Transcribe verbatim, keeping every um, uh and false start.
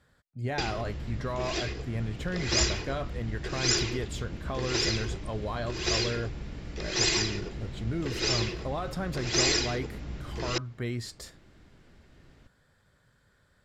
Yeah, like you draw at the end of the turn, you draw back up, and you're trying to get certain colors, and there's a wild color that you, that you move. Um, a lot of times I don't like card-based